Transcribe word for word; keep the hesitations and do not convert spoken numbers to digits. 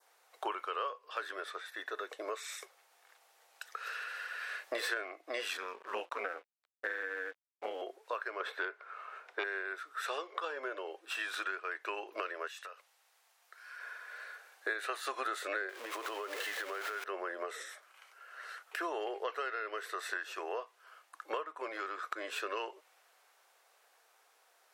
これから始めさせていただきます。にせんにじゅうろくねん、えー、もう明けまして、えー、さんかいめのシーズ礼拝となりました。えー、早速ですね、御言葉に聞いてまいりたいと思います。今日与えられました聖書はマルコによる福音書の